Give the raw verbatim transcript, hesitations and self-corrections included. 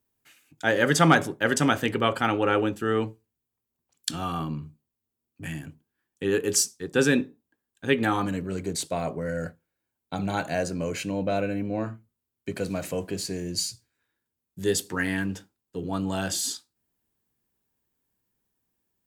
I every time I every time I think about kind of what I went through, um, man, it, it's it doesn't. I think now I'm in a really good spot where I'm not as emotional about it anymore because my focus is this brand, the one less